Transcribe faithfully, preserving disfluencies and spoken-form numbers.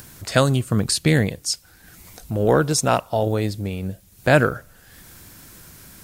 I'm telling you from experience, more does not always mean better.